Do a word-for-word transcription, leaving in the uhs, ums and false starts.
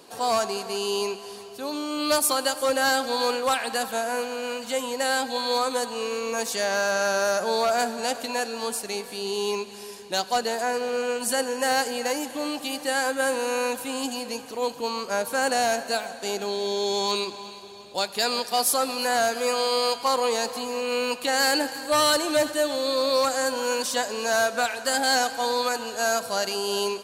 خالدين ثم صدقناهم الوعد فأنجيناهم ومن نشاء وأهلكنا المسرفين لقد أنزلنا إليكم كتابا فيه ذكركم أفلا تعقلون وكم قصمنا من قرية كانت ظالمة وأنشأنا بعدها قوما آخرين